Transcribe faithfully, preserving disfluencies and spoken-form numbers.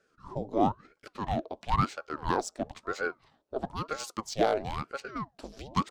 Hugo, który opiera się tym wnioskiem, myślę, że nawet nie też specjalnie, ale to widać